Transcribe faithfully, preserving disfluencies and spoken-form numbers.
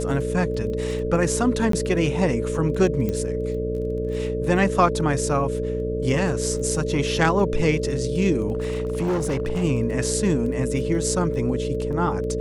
unaffected, but I sometimes get a headache from good music. Then I thought to myself, yes, such a shallow pate as you feels a pain as soon as he hears something which he cannot